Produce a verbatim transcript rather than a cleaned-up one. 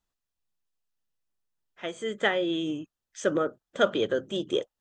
还是在什么特别的地点？